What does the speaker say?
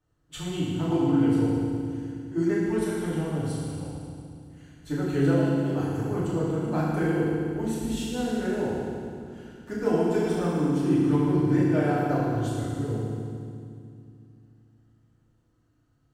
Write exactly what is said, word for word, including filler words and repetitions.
청이 하고 놀래서 은행볼 색깔이 하나 있어요. 제가 계좌가 있는 게 많냐고 여쭤봤더니 많대요. 오이시디 신앙이래요. 근데 언제부터 한 건지 그런 건 은행 가야 한다고 하시더라고요.